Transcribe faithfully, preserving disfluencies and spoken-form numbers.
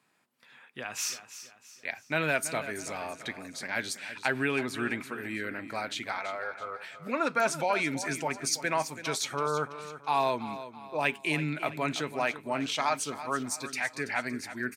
Yes. yes. Yeah, none of that none stuff of that is stuff uh, particularly interesting. I just, I really was rooting for Uyu, and I'm glad she got her. her. One of the best volumes is like the spinoff of just her, um, like in a bunch of like one shots of her and this detective having these weird